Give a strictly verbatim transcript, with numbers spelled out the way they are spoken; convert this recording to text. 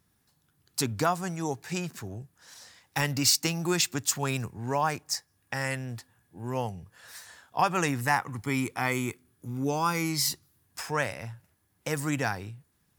to govern your people and distinguish between right and wrong. I believe that would be a wise prayer every day